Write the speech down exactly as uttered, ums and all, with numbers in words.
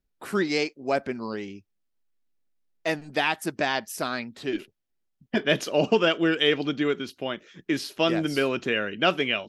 create weaponry, and that's a bad sign too. That's all that we're able to do at this point is fund yes. the military, nothing else.